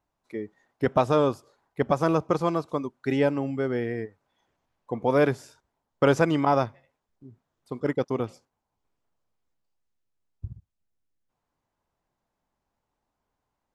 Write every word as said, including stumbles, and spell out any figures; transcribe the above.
que, que, pasas, que pasan las personas cuando crían un bebé con poderes, pero es animada, son caricaturas.